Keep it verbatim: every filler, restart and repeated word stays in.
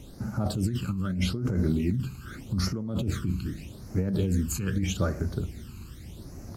hatte sich an seine Schulter gelehnt und schlummerte friedlich, während er sie zärtlich streichelte.